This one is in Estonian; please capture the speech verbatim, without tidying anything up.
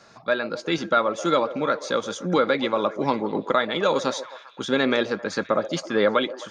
väljendas teisipäeval sügavat muret seoses uue vägivallapuhanguga Ukraina idaosas, kus venemeelsete separatistide ja valitsus